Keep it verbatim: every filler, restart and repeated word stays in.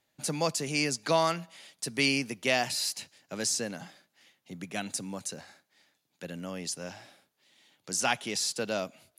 to mutter, he has gone to be the guest of a sinner. He began to mutter. Bit of noise there. But Zacchaeus stood up